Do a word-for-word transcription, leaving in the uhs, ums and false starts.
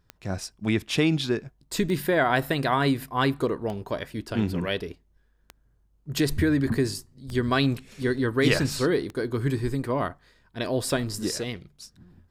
Cass, we have changed it. To be fair, I think I've I've got it wrong quite a few times mm-hmm. already. Just purely because your mind, you're, you're racing yes. through it. You've got to go, who do you think you are? And it all sounds the yeah. same.